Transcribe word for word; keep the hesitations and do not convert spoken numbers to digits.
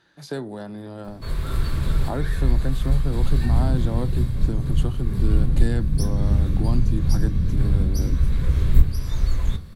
حسابه يعني عارف ما كانش واخد واخد معاه جواكت، ما كانش واخد كاب، جوانتي، وحاجات